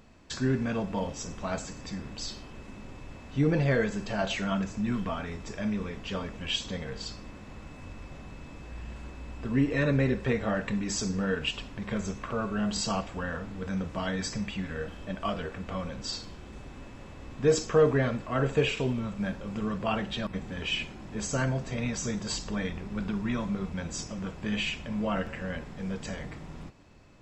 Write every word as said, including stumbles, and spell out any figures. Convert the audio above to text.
screwed metal bolts and plastic tubes. Human hair is attached around its new body to emulate jellyfish stingers. The reanimated pig heart can be submerged because of programmed software within the body's computer and other components. This programmed artificial movement of the robotic jellyfish is simultaneously displayed with the real movements of the fish and water current in the tank.